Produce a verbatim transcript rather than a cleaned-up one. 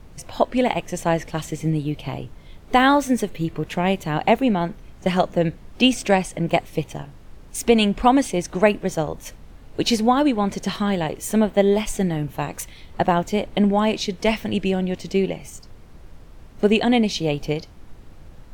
Popular exercise classes in the U K. Thousands of people try it out every month to help them de-stress and get fitter. Spinning promises great results, which is why we wanted to highlight some of the lesser known facts about it and why it should definitely be on your to-do list. For the uninitiated,